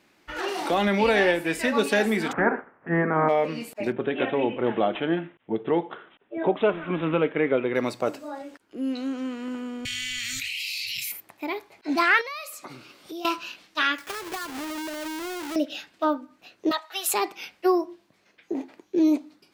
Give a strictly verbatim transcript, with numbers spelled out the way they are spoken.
Glavnem ura je deset do sedmih zvečer in um, zdaj poteka to preoblačenje otrok. Koliko časa smo se zdaj kregali, da gremo spat? Mm, Danes je taka, da bomo mogli napisati tu